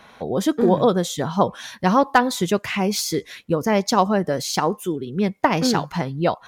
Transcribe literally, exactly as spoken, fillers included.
我是国二的时候、嗯、然后当时就开始有在教会的小组里面带小朋友、